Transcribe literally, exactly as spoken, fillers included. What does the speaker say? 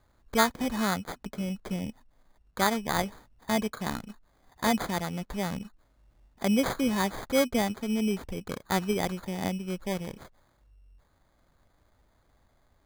Got it hard because king. Got a guy, had a crown, and sat on the throne. And this we have still done from the newspaper as the editor and reporters.